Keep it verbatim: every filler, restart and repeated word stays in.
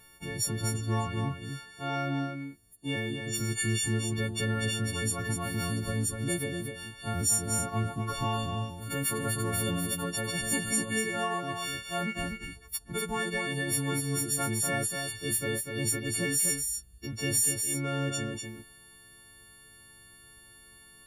This is emerging.